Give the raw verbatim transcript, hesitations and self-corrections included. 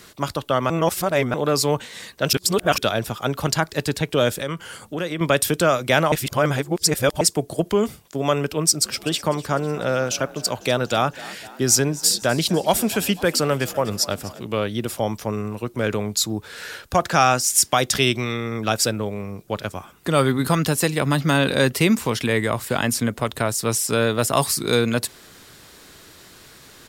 mach doch da mal noch oder so, dann schickst du einfach an kontakt at detektor punkt f m oder eben bei Twitter gerne auf die Facebook-Gruppe, wo man mit uns ins Gespräch kommen kann. Äh, schreibt uns auch gerne da. Wir sind da nicht nur offen für Feedback, sondern wir freuen uns einfach über jede Form von Rückmeldungen zu Podcasts, Beiträgen, Live-Sendungen, whatever. Genau, wir bekommen tatsächlich auch manchmal äh, Themenvorschläge auch für einzelne Podcasts, was, äh, was auch äh, natürlich